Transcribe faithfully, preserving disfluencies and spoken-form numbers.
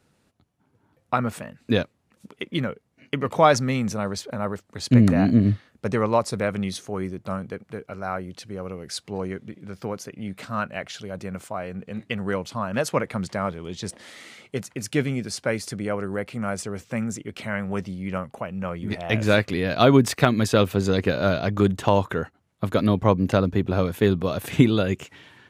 I'm a fan. Yeah. You know, it requires means, and I res and I re respect mm, that. Mm, but there are lots of avenues for you that don't that, that allow you to be able to explore your, the thoughts that you can't actually identify in, in in real time. That's what it comes down to. It's just it's it's giving you the space to be able to recognize there are things that you're carrying with you you don't quite know you have. Exactly. Yeah, I would count myself as like a, a good talker. I've got no problem telling people how I feel, but I feel like